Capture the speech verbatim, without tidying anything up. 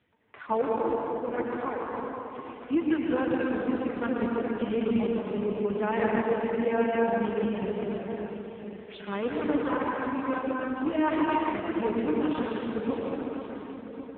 Kauf oder Kauf. Diese Wörter sind man mit Gelegenheit und daher müssen wir schreiben oder sagen, wir haben ein wunderschönes Produkt.